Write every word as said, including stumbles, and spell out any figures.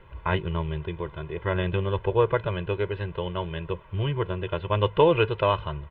hay un aumento importante. Es probablemente uno de los pocos departamentos que presentó un aumento muy importante de casos cuando todo el resto está bajando.